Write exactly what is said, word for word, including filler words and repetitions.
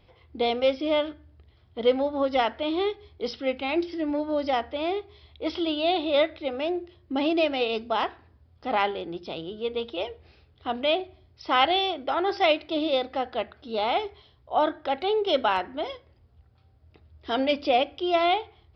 Damage hair remove हो जाते हैं, स्प्लिट एंड्स रिमूव हो जाते हैं, इसलिए हेयर ट्रिमिंग महीने में एक बार करा लेनी चाहिए। ये देखिए हमने सारे दोनों साइड के हेयर का कट किया है और कटिंग के बाद में हमने चेक किया है